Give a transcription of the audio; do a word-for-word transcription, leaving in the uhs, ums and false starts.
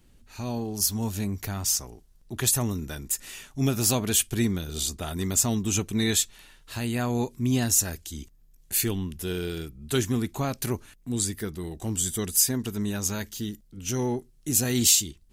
Howl's Moving Castle, O Castelo Andante, uma das obras-primas da animação do japonês Hayao Miyazaki. Filme de dois mil e quatro, música do compositor de sempre de Miyazaki, Joe Hisaishi.